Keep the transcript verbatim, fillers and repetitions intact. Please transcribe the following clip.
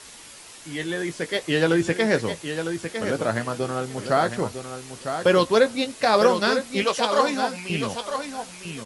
Y él le dice que y ella le dice, ¿qué es eso? Y ella le dice, ¿qué es eso? Le traje McDonald's al muchacho. Pero tú eres bien cabrón, ¿ah? Y los otros hijos míos.